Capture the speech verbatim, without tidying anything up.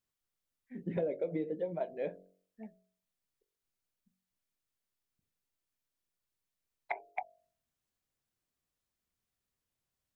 Giờ là có bia tới chấm bệnh nữa.